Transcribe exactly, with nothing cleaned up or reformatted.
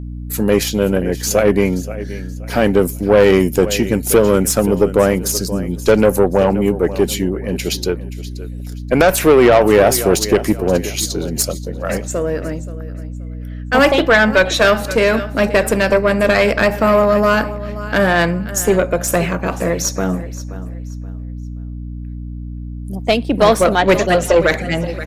information in an exciting kind of way that you can fill in some of the blanks and doesn't overwhelm you but gets you interested. And that's really all we ask for, is to get people interested in something, right? Absolutely. I like the Brown Bookshelf too. Like, that's another one that I, I follow a lot. Um, see what books they have out there as well. Well, thank you both like, so much. Which ones they recommend?